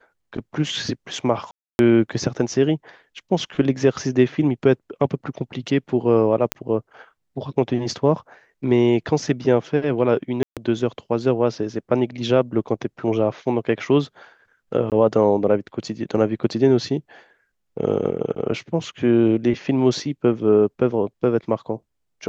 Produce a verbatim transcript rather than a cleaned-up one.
que plus c'est plus marquant que, que certaines séries. Je pense que l'exercice des films, il peut être un peu plus compliqué pour, euh, voilà, pour, euh, pour raconter une histoire. Mais quand c'est bien fait, voilà, une heure, deux heures, trois heures, voilà, c'est c'est pas négligeable quand tu es plongé à fond dans quelque chose, euh, voilà, dans, dans la vie de quotidien, dans la vie quotidienne aussi. Euh, je pense que les films aussi peuvent, euh, peuvent, peuvent être marquants. Tu